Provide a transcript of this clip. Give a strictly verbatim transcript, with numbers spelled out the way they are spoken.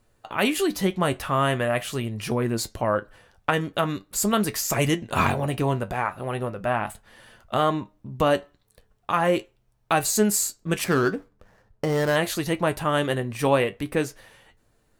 I usually take my time and actually enjoy this part. I'm I'm sometimes excited. Oh, I want to go in the bath. I want to go in the bath. Um, but I I've since matured, and I actually take my time and enjoy it, because